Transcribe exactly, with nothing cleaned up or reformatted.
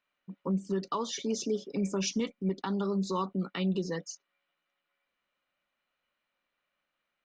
und wird ausschließlich im Verschnitt mit anderen Sorten eingesetzt.